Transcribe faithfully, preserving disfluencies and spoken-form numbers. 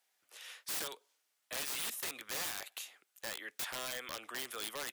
So, as you think back at your time on Greenville, you've already